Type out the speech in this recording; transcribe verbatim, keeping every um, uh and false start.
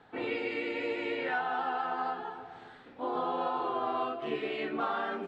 Okiman